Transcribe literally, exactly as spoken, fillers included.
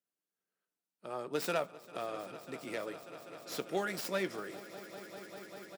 Uh, listen up, uh, Nikki Haley. Supporting slavery